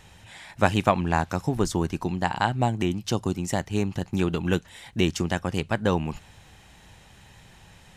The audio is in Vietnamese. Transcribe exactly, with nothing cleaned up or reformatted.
Và hy vọng là ca khúc vừa rồi thì cũng đã mang đến cho quý thính giả thêm thật nhiều động lực để chúng ta có thể bắt đầu một